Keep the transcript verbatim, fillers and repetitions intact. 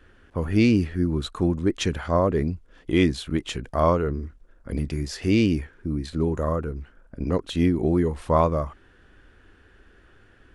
For he who was called Richard Harding is Richard Arden, and it is he who is Lord Arden, and not you or your father.